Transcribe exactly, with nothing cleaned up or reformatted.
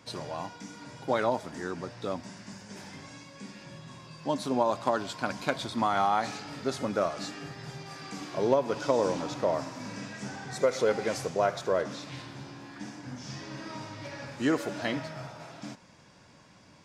once in a while, quite often here, but um, once in a while a car just kind of catches my eye. This one does. I love the color on this car, especially up against the black stripes. Beautiful paint.